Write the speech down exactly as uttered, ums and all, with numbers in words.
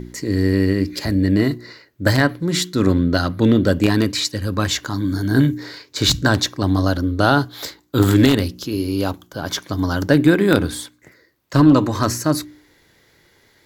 kendini dayatmış durumda. Bunu da Diyanet İşleri Başkanlığı'nın çeşitli açıklamalarında övünerek yaptığı açıklamalarda görüyoruz. Tam da bu hassas